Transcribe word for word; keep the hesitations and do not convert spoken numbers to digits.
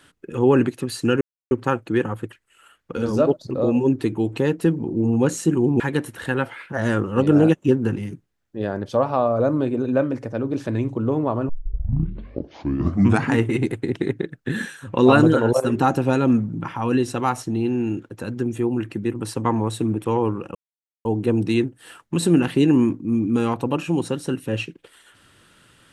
هو اللي بيكتب السيناريو بتاع الكبير على فكرة. آه، بالظبط، مخرج اه. ومنتج وكاتب وممثل وحاجة تتخيلها في حياة، راجل ناجح جدا يعني. يعني بصراحه لم لم الكتالوج الفنانين كلهم وعملهم. ده حقيقي. والله عامه أنا والله. استمتعت فعلا بحوالي سبع سنين اتقدم فيهم الكبير بالسبع مواسم بتوعه او الجامدين. الموسم الاخير م- ما يعتبرش مسلسل فاشل،